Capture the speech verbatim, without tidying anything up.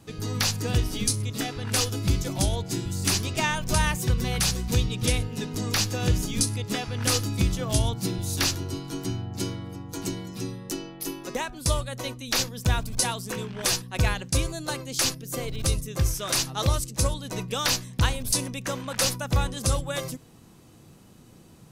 Cause you can never know the future all too soon. You gotta blast the men when you get in the groove, cause you could never know the future all too soon. But Captain's log, I think the year is now two thousand one. I got a feeling like the ship is headed into the sun. I lost control of the gun, I am soon to become a ghost. I find there's nowhere to